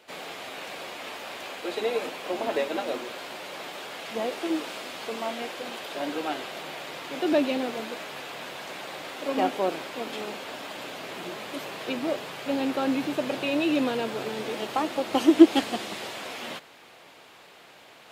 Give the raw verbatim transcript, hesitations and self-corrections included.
Terus ini rumah ada yang kena nggak Bu? Ya itu rumahnya itu. Dan rumahnya? Itu bagian apa Bu? Rumah. Dapur. Dapur. Terus Ibu dengan kondisi seperti ini gimana Bu nanti? Ya, takut.